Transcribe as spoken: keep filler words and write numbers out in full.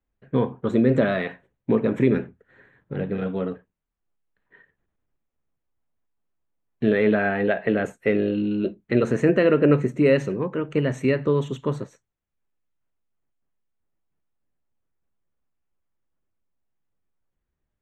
No, los inventa eh, Morgan Freeman, ahora que me acuerdo. En, la, en, la- en la- en las, el- en los sesenta creo que no existía eso, ¿no? Creo que él hacía todas sus cosas.